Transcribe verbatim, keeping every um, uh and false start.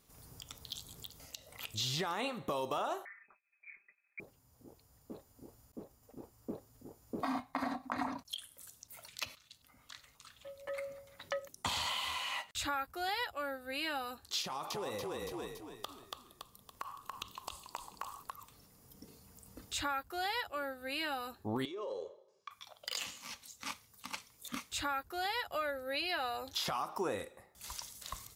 Giant boba? Chocolate or real? Chocolate. Chocolate. Chocolate or real? Real. Chocolate or real? Chocolate.